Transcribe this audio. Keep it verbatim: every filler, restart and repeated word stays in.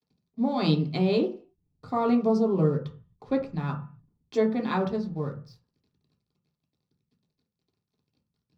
Moin, eh? Carling was alert, quick now, jerking out his words.